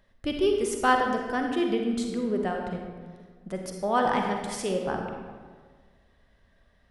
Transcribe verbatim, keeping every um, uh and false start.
Pity this part of the country didn't do without him. That's all I have to say about it.